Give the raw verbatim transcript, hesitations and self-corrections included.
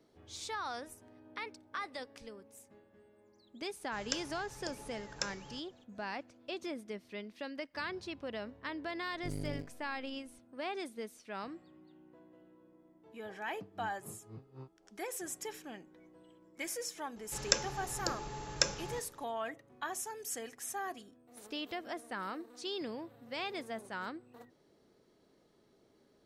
shawls and other clothes. This sari is also silk, auntie, but it is different from the Kanchipuram and Banaras silk saris. Where is this from? You're right, Buzz. This is different. This is from the state of Assam. It is called Assam silk sari. State of Assam? Chinu, where is Assam?